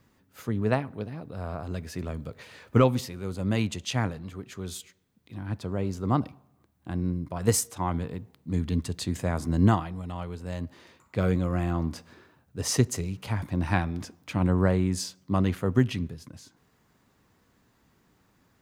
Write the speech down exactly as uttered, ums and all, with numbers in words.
free without without uh, a legacy loan book. But obviously there was a major challenge, which was, you know, I had to raise the money. And by this time it, it moved into two thousand nine, when I was then going around the city, cap in hand, trying to raise money for a bridging business.